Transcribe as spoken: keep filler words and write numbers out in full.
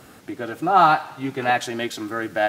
Because if not, you can actually make some very bad